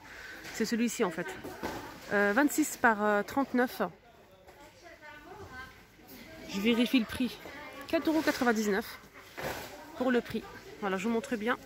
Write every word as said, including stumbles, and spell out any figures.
C'est celui-ci en fait. Euh, vingt-six par euh, trente-neuf. Je vérifie le prix. quatre euros quatre-vingt-dix-neuf pour le prix. Voilà, je vous montre bien.